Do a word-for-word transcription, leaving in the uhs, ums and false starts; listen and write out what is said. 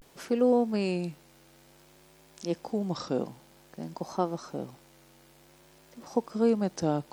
אפילו מיקום אחר, כן? כוכב אחר. אתם חוקרים את